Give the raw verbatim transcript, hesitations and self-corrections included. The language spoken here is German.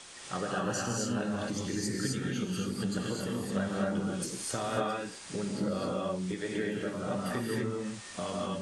Aber da hast du dann halt noch diesen gewissen Kündigungsschutz. Du bringst ja trotzdem noch zweimal Monate bezahlt und ähm, eventuell noch Abfindungen. Ähm,